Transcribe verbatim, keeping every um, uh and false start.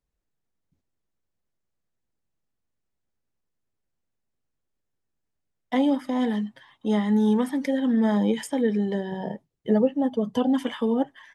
ايوه فعلا. يعني مثلا كده لما يحصل ال... لو احنا توترنا في الحوار،